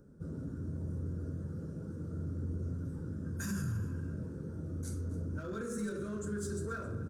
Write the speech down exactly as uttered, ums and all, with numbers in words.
Now, what is the adulteress as well?